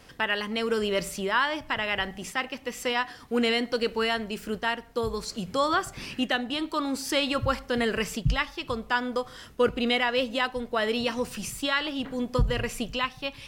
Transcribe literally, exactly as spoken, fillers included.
para las neurodiversidades, para garantizar que este sea un evento que puedan disfrutar todos y todas, y también con un sello puesto en el reciclaje, contando por primera vez ya con cuadrillas oficiales y puntos de reciclaje